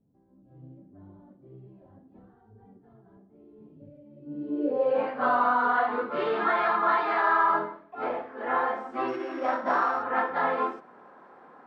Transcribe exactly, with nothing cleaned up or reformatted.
Века, любимая моя, эх, Россия, доброта и